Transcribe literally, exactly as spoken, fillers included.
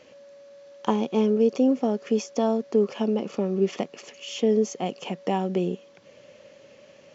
I am waiting for Cristal to come back from Reflections at Keppel Bay